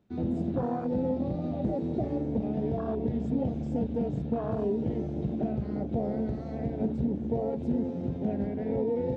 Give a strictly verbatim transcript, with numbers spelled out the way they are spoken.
Looks at the spine, and I find I am too far to, and anyway.